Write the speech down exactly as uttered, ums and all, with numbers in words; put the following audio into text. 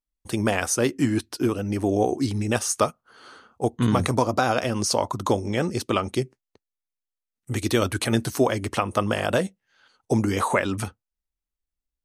någonting med sig ut ur en nivå och in i nästa. Och mm. man kan bara bära en sak åt gången i Spelunky. Vilket gör att du kan inte få äggplantan med dig om du är själv.